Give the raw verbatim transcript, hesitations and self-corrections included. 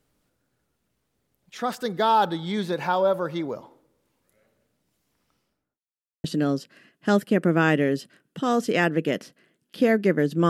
Trusting God to use it however He will. Professionals, healthcare providers, policy advocates, caregivers, moms,